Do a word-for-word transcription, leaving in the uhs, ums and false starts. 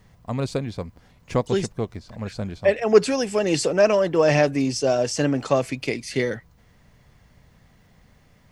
I'm going to send you some. Chocolate Please. chip cookies. I'm going to send you some. And, and what's really funny is, so not only do I have these uh, cinnamon coffee cakes here,